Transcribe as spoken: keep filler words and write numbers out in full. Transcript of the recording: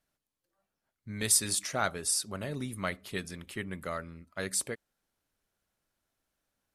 Missus Travis, when I leave my kids in kindergarten, I expect